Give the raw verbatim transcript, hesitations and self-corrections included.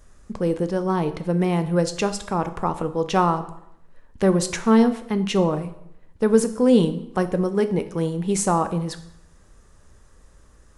play the delight of a man who has just got a profitable job. There was triumph and joy. There was a gleam like the malignant gleam he saw in his